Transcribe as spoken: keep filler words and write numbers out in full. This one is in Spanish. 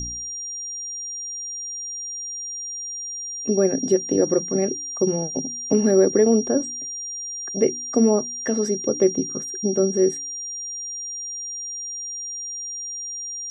Bueno, yo te iba a proponer como un juego de preguntas de como casos hipotéticos. Entonces,